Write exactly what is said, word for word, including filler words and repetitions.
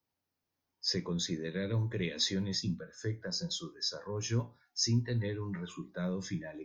Se consideraron creaciones imperfectas en su desarrollo, sin tener un resultado final exacto.